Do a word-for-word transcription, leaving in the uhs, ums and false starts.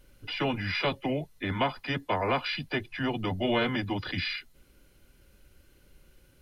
La description du château est marquée par l'architecture de Bohême et d'Autriche.